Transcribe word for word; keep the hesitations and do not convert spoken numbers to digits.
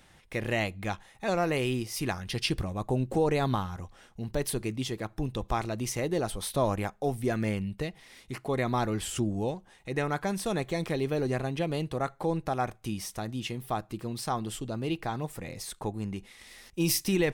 che regga, e allora lei si lancia e ci prova con Cuore amaro, un pezzo che dice che appunto parla di sé e della sua storia. Ovviamente il cuore amaro è il suo, ed è una canzone che anche a livello di arrangiamento racconta l'artista, dice infatti che è un sound sudamericano fresco, quindi in stile